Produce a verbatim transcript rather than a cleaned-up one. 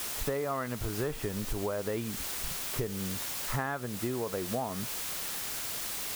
they are in a position to where they can have and do what they want,